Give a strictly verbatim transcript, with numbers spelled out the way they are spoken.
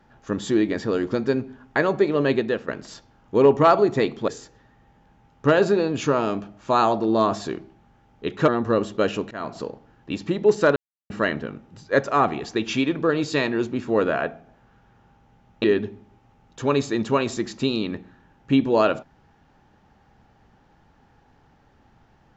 from suit against Hillary Clinton, I don't think it'll make a difference. What'll probably take place, President Trump filed the lawsuit. It cut Trump Probe special counsel. These people set up and framed him. That's obvious. They cheated Bernie Sanders before that. They did twenty in twenty sixteen people out of